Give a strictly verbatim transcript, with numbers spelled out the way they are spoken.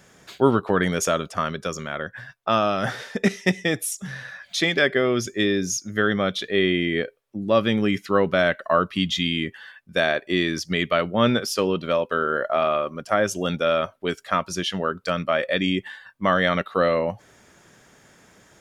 we're recording this out of time. It doesn't matter. Uh, it's Chained Echoes is very much a lovingly throwback R P G that is made by one solo developer, uh, Matthias Linda, with composition work done by Eddie Mariana Crow.